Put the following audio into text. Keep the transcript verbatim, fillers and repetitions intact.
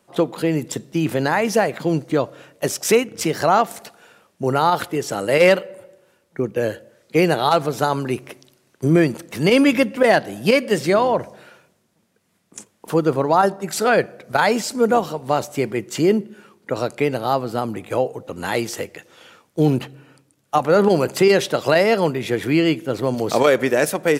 Zuckerinitiative Nein sagen, kommt ja ein Gesetz in Kraft, wonach die Saläre durch die Generalversammlung müssen genehmigt werden. Jedes Jahr von der Verwaltungsräten weiss man doch, was die beziehen. Da kann die Generalversammlung Ja oder Nein sagen. Und, aber das muss man zuerst erklären und es ist ja schwierig, dass man muss... Aber bei der S V P